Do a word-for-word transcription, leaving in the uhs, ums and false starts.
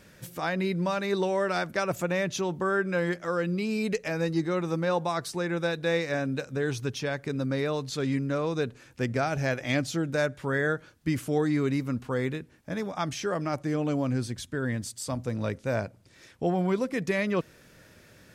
If I need money, Lord, I've got a financial burden or, or a need, and then you go to the mailbox later that day and there's the check in the mail. And so you know that, that God had answered that prayer before you had even prayed it. Anyway, I'm sure I'm not the only one who's experienced something like that. Well, when we look at Daniel,